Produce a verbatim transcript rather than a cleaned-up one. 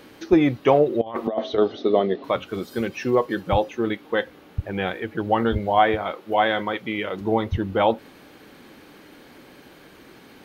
Basically, you don't want rough surfaces on your clutch because it's going to chew up your belts really quick. And uh, if you're wondering why uh, why I might be uh, going through belt